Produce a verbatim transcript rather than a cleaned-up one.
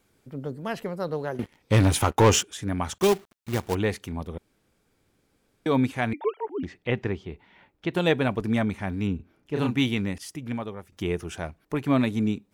τον δοκιμάσει και μετά το βγάλει. Ένας φακός σινεμασκόπ για πολλές κινηματογραφίες. Ο μηχανικός έτρεχε και τον έπαιρνε από τη μια μηχανή και τον πήγαινε στην κινηματογραφική αίθουσα προκειμένου να γίνει